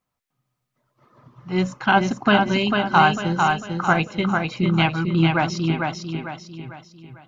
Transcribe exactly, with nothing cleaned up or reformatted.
This consequently causes Crichton to never be rescued.